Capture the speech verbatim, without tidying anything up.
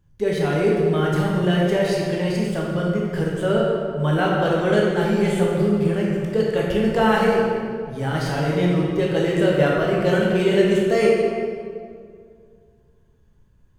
त्या शाळेत माझ्या मुलाच्या शिकण्याशी संबंधित खर्च मला परवडत नाही हे समजून घेणं इतकं कठीण का आहे? या शाळेने नृत्यकलेचं व्यापारीकरण केलेलं दिसतंय.